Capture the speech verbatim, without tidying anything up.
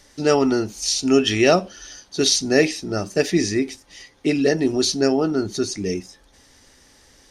Imussnawen n tesnujya, tusnakt neɣ tafizikt i llan imussnawen n tutlayt.